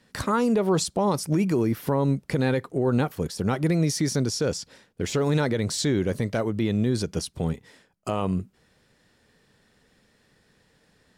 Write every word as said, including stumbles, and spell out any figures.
kind of response legally from Kinetic or Netflix. They're not getting these cease and desists. They're certainly not getting sued. I think that would be in news at this point. Um,